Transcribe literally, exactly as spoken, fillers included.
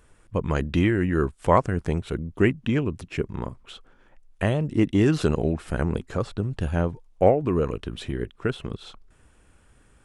But, my dear, your father thinks a great deal of the Chipmunks, and it is an old family custom to have all the relatives here at Christmas."